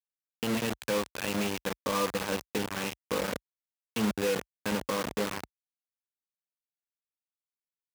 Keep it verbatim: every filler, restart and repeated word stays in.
in itself, I mean, the Father has devised for us in the Son of our God.